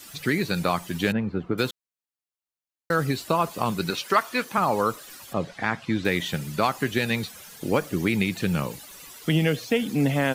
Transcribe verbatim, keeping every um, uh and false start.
and Doctor Jennings is with us to share his thoughts on the destructive power of accusation. Doctor Jennings, what do we need to know? Well, you know, Satan has